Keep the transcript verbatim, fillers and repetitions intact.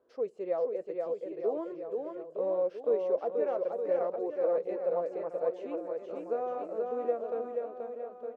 Большой сериал, это «Тихий Дон», Дон, э, что еще, операторская работа, это Максим Сачи за Дуэлянта.